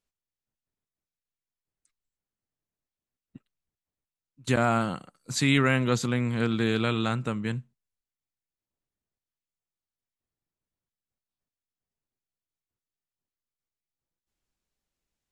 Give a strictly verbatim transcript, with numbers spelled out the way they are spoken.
Ya, sí, Ryan Gosling, el de La La Land también.